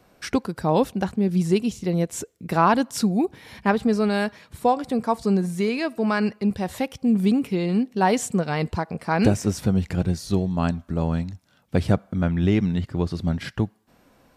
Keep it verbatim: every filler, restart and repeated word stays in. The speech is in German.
Stück gekauft und dachte mir, wie säge ich die denn jetzt gerade zu? Da habe ich mir so eine Vorrichtung gekauft, so eine Säge, wo man in perfekten Winkeln Leisten reinpacken kann. Das ist für mich gerade so mindblowing, weil ich habe in meinem Leben nicht gewusst, dass man Stuck